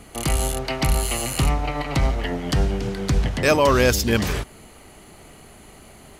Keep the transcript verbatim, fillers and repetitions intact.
L R S Nimbus.